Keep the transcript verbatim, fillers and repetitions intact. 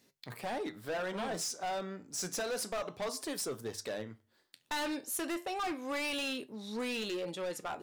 Okay, very nice. Um, so tell us about the positives of this game. Um, so the thing I really, really enjoyed about